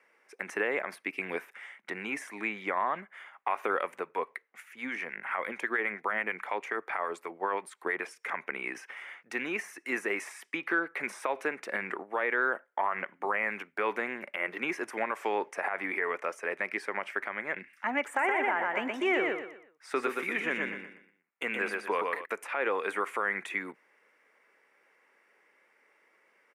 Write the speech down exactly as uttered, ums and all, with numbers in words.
And today I'm speaking with Denise Lee Yon, author of the book Fusion: How Integrating Brand and Culture Powers the World's Greatest Companies. Denise is a speaker, consultant, and writer on brand building. And Denise, it's wonderful to have you here with us today. Thank you so much for coming in. I'm excited, excited about it. Thank, Thank you. you. So, so the, the fusion, fusion in, in this, this book, book, the title is referring to